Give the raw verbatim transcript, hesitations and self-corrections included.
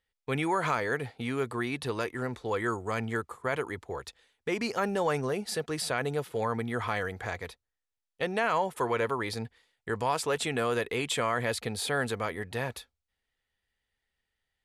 When you were hired, you agreed to let your employer run your credit report, maybe unknowingly simply signing a form in your hiring packet. And now, for whatever reason, your boss lets you know that H R has concerns about your debt.